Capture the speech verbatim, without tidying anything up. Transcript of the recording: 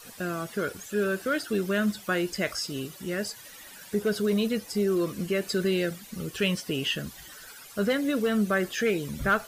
uh, first we went by taxi, yes, because we needed to get to the train station. Then we went by train. That